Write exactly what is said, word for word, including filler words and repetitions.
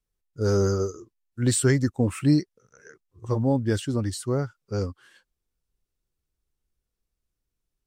Euh, l'historique des conflits remonte bien sûr dans l'histoire. Euh,